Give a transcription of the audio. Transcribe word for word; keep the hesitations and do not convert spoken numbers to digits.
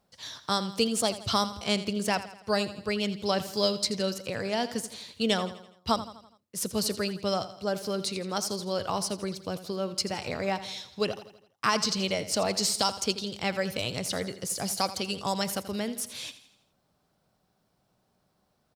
Um, things like pump and things that bring bring in blood flow to those areas, because you know pump is supposed to bring blood flow to your muscles. Well, it also brings blood flow to that area. Would agitate it, so I just stopped taking everything. I started. I stopped taking all my supplements.